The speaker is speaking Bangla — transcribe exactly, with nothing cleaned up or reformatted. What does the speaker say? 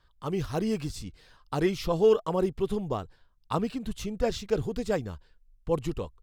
আমি হারিয়ে গেছি আর এই শহর আমার এই প্রথমবার। আমি কিন্তু ছিনতাইয়ের শিকার হতে চাই না। পর্যটক